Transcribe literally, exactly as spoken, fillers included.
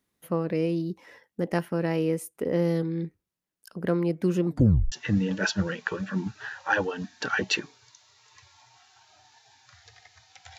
Fory i metafora jest, ym, ogromnie dużym in the investment rate going from I one to I two.